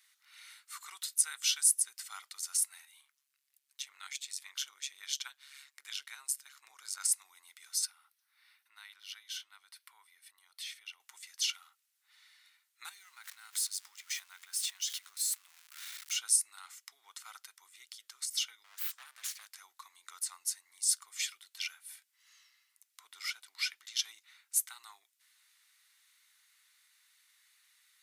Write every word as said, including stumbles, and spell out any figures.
Wkrótce wszyscy twardo zasnęli. Ciemności zwiększyły się jeszcze, gdyż gęste chmury zasnuły niebiosa. Najlżejszy nawet powiew nie odświeżał powietrza. Major McNabbs zbudził się nagle z ciężkiego snu. Przez na wpół otwarte powieki dostrzegł słabe światełko migocące nisko wśród drzew. Podszedłszy bliżej, stanął